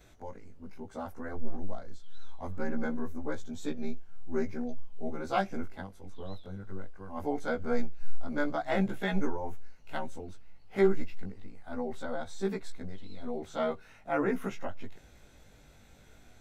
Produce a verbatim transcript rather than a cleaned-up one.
body which looks after our waterways. I've been a member of the Western Sydney Regional Organisation of Councils, where I've been a director, and I've also been a member and defender of Council's Heritage Committee, and also our Civics Committee, and also our Infrastructure Committee.